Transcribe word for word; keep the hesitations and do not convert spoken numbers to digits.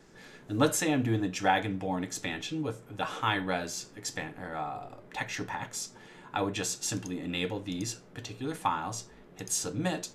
And let's say I'm doing the Dragonborn expansion with the high-res expand or, uh, texture packs. I would just simply enable these particular files, hit submit,